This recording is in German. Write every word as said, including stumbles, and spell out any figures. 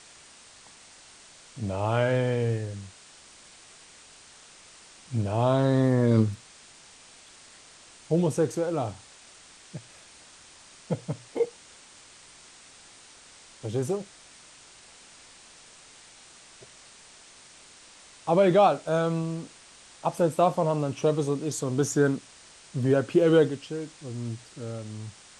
Nein. Nein. Homosexueller. Verstehst du? Aber egal. Ähm, abseits davon haben dann Travis und ich so ein bisschen V I P-Area gechillt und ähm,